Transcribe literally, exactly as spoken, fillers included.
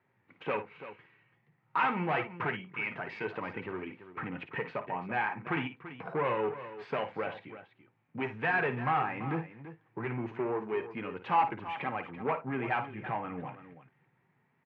So I'm like pretty anti-system. I think everybody pretty much picks up on that, and pretty pro self-rescue. With that in mind, we're going to move forward with, you know, the topic, which is kind of like what really happens if you call nine one one.